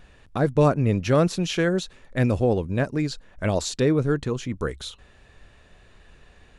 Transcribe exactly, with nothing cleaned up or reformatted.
I've bought in Johnson shares and the whole of Netley's, and I'll stay with her till she breaks.